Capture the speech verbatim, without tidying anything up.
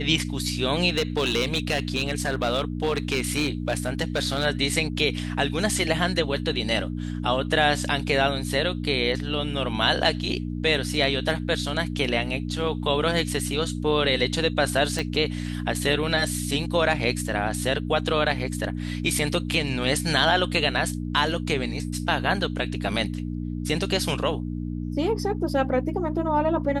discusión y de polémica aquí en El Salvador, porque sí, bastantes personas dicen que algunas sí les han devuelto dinero, a otras han quedado en cero, que es lo normal aquí, pero sí hay otras personas que le han hecho cobros excesivos por el hecho de pasarse que hacer unas cinco horas extra, hacer cuatro horas extra, y siento que no es nada lo que ganas a lo que venís pagando prácticamente. Siento que es un robo. Sí, exacto, o sea, prácticamente no vale la pena